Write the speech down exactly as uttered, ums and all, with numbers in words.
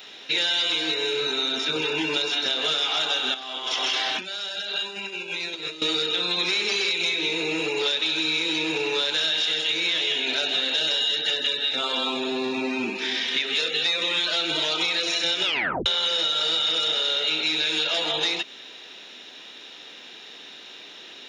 ثم استوى على العرش ما لهم من دونه من ولي ولا شفيع أفلا تتذكرون يدبر الأمر من السماء إلى الأرض